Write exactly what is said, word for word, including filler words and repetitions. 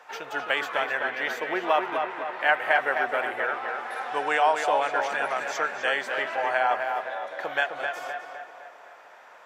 Are based on energy, so we love to have everybody here, but we also understand on certain days people have commitments